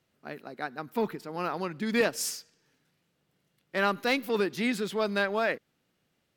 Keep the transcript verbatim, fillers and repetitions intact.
Right? Like, I, I'm focused. I want to I want to do this. And I'm thankful that Jesus wasn't that way.